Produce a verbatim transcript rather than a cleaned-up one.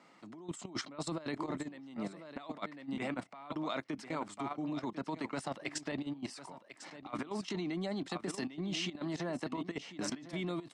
V budoucnu už mrazové rekordy neměnily. Naopak, během vpádu arktického vzduchu můžou teploty klesat extrémně nízko. A vyloučený není ani přepisy nejnižší naměřené teploty z Litvínovic